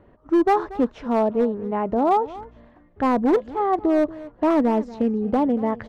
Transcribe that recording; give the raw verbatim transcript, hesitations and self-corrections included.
روباه که چاره‌ای نداشت قبول کرد و بعد از شنیدن نقش